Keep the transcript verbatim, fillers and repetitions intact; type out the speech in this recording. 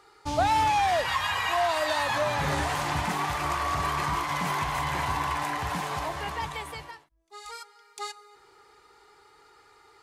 Eh, buona, buona. On peut pas te laisser pas.